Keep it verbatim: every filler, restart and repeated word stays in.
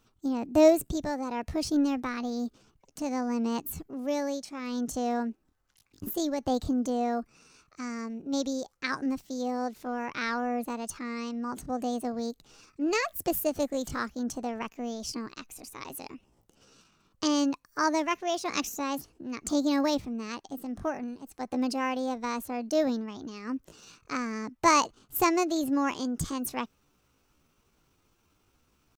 you know, those people that are pushing their body to the limits, really trying to see what they can do, um, maybe out in the field for hours at a time, multiple days a week. I'm not specifically talking to the recreational exerciser. And although recreational exercise, not taking away from that, it's important. It's what the majority of us are doing right now. Uh, but some of these more intense rec-